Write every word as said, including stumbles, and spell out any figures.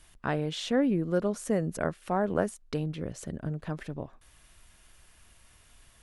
I assure you little sins are far less dangerous and uncomfortable.